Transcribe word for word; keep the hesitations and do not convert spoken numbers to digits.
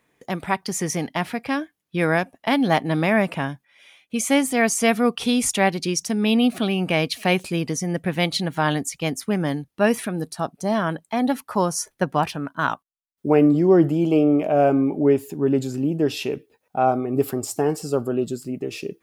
and practices in Africa, Europe, and Latin America. He says there are several key strategies to meaningfully engage faith leaders in the prevention of violence against women, both from the top down and, of course, the bottom up. When you are dealing um, with religious leadership um, and different stances of religious leadership,